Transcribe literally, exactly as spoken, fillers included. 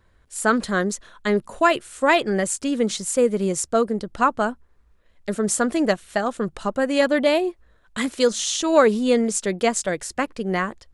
Sometimes I am quite frightened that Stephen should say that he has spoken to Papa. And from something that fell from Papa the other day, I feel sure he and Mister Guest are expecting that.